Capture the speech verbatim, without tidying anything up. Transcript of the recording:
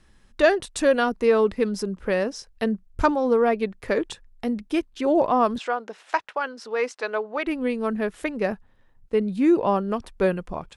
Don't turn out the old hymns and prayers, and pummel the ragged coat, and get your arms round the fat one's waist and a wedding ring on her finger, then you are not Bonaparte.